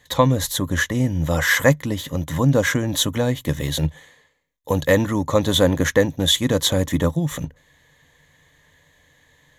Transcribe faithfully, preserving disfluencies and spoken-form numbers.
Thomas zu gestehen, war schrecklich und wunderschön zugleich gewesen, und Andrew konnte sein Geständnis jederzeit widerrufen.